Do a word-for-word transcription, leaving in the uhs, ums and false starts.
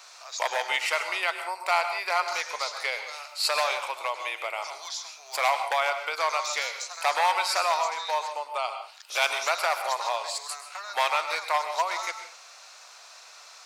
و با بیشرمی اکنون تهدید هم میکند که سلاح خود را میبرم. ترامپ باید بداند که تمام سلاح‌های بازمانده غنیمت افغان هاست، مانند تانک هایی که